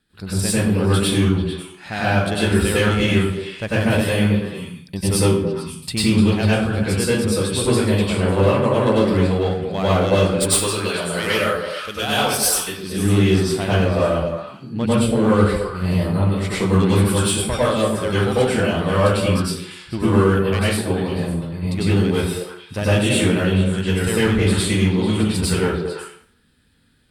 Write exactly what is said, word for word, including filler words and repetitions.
consent in order to have gender therapy, that kind of thing. And, and so teens wouldn't have consent, so this wasn't going to well, I don't know what the reason why it was, this wasn't really on my radar. But now it's, it, it really is kind of uh, much, much more, man, I'm not sure what we're looking for, it's just part of their culture now. There are teens who were in high school and, and dealing with that issue and are in gender therapy as receiving what we would consider